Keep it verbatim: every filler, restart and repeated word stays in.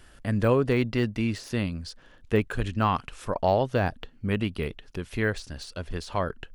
And though they did these things, they could not, for all that, mitigate the fierceness of his heart.